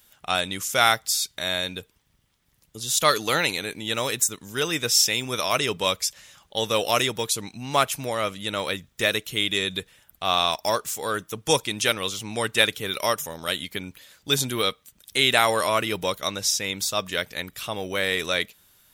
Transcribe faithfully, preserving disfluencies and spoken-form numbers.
uh, new facts, and we'll just start learning it. And, you know, it's really the same with audiobooks, although audiobooks are much more of, you know, a dedicated uh, art for the book in general is just a more dedicated art form, right? You can listen to a eight-hour audiobook on the same subject and come away, like,